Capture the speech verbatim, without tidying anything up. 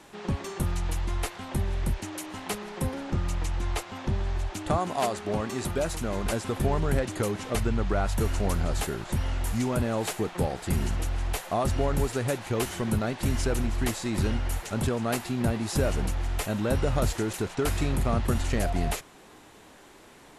Tom Osborne is best known as the former head coach of the Nebraska Cornhuskers, U N L's football team. Osborne was the head coach from the nineteen seventy-three season until nineteen ninety-seven and led the Huskers to thirteen conference championships.